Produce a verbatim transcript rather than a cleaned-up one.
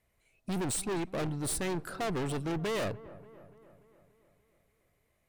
even sleep under the same covers of their bed.